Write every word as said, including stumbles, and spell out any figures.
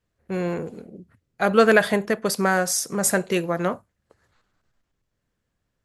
Mm, hablo de la gente pues más, más antigua, ¿no?